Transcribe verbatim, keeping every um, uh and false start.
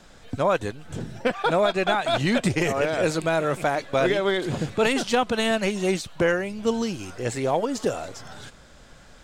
No, I didn't. No, I did not. You did, oh, yeah. as a matter of fact, buddy. Okay, okay. But he's jumping in. He's, he's bearing the lead, as he always does.